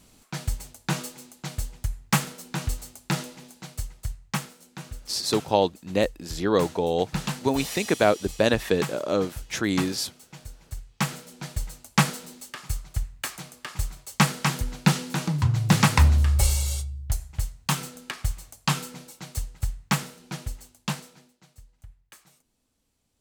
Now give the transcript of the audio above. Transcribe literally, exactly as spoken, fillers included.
So-called net zero goal. When we think about the benefit of trees,